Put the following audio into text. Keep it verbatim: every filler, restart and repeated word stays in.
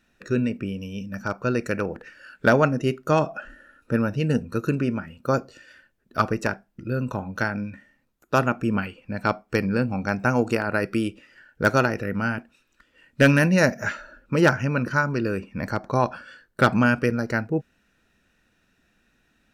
ขึ้นในปีนี้นะครับก็เลยกระโดดแล้ววันอาทิตย์ก็เป็นวันที่หนึ่งก็ขึ้นปีใหม่ก็เอาไปจัดเรื่องของการต้อนรับปีใหม่นะครับเป็นเรื่องของการตั้ง โอ เค อาร์ รายปีแล้วก็รายไตรมาสดังนั้นเนี่ยไม่อยากให้มันข้ามไปเลยนะครับก็กลับมาเป็นรายการผู้